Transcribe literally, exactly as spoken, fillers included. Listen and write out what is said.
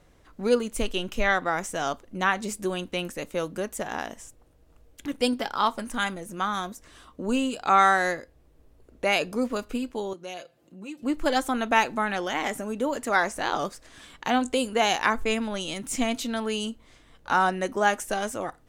really taking care of ourselves, not just doing things that feel good to us. I think that oftentimes as moms, we are that group of people that we, we put us on the back burner last, and we do it to ourselves. I don't think that our family intentionally uh, neglects us or